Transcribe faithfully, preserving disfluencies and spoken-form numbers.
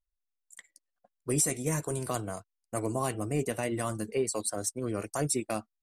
Või isegi jääkuninganna, nagu maailma meediaväljaanded eesotsas New York Timesiga